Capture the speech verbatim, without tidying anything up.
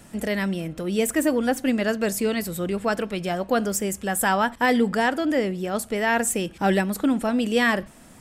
entrenamiento, y es que según las primeras versiones, Osorio fue atropellado cuando se desplazaba al lugar donde debía hospedarse. Hablamos con un familiar